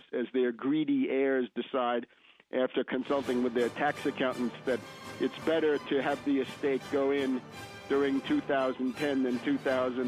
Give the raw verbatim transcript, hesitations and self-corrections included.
as their greedy heirs decide, after consulting with their tax accountants, that it's better to have the estate go in during two thousand ten than two thousand